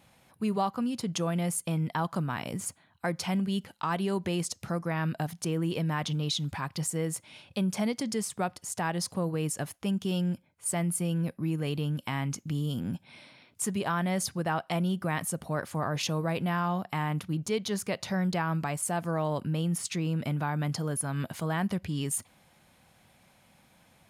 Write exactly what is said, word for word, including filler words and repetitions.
We welcome you to join us in Alchemize, our ten-week audio-based program of daily imagination practices intended to disrupt status quo ways of thinking, sensing, relating, and being. To be honest, without any grant support for our show right now, and we did just get turned down by several mainstream environmentalism philanthropies,